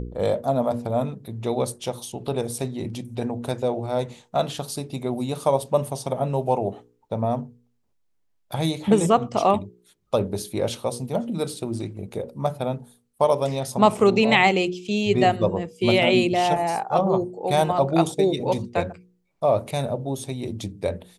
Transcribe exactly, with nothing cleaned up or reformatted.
آه، أنا مثلا اتجوزت شخص وطلع سيء جدا وكذا وهاي، أنا شخصيتي قوية، خلاص بنفصل عنه وبروح. تمام، هيك حليت بالظبط المشكلة. اه. طيب بس في أشخاص أنت ما بتقدر تسوي زي هيك، مثلا فرضا يا سمح مفروضين الله. عليك في دم، بالضبط، في مثلا عيلة، الشخص آه أبوك كان أمك أبوه سيء أخوك جدا. أختك. آه كان أبوه سيء جدا،